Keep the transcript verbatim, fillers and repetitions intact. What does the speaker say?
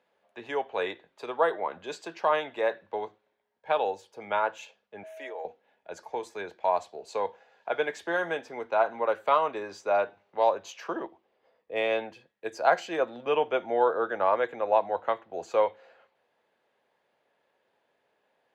the heel plate to the right one, just to try and get both pedals to match and feel as closely as possible. So I've been experimenting with that, and what I found is that, well, it's true. And it's actually a little bit more ergonomic and a lot more comfortable. So